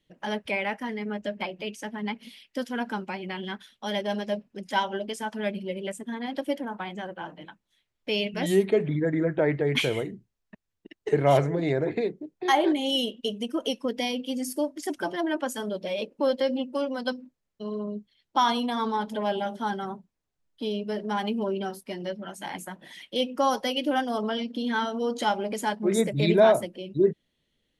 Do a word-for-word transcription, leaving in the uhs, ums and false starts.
अगर कैड़ा खाना है, मतलब टाइट टाइट सा खाना है, तो थोड़ा कम पानी डालना। और अगर मतलब चावलों के साथ थोड़ा ढीला ढीला सा खाना है तो फिर थोड़ा पानी ज्यादा डाल देना। फिर बस। ये क्या ढीला ढीला टाइट टाइट सा है भाई? ये राजमा ही है ना ये? अरे नहीं, एक देखो, एक होता है कि जिसको सबका अपना अपना पसंद होता है, एक को होता है बिल्कुल मतलब अम, पानी ना मात्र वाला खाना, कि बस पानी हो ही ना उसके अंदर थोड़ा सा ऐसा। एक का होता है कि थोड़ा नॉर्मल, कि हाँ वो चावलों के साथ तो मिक्स ये करके भी ढीला, खा सके। ये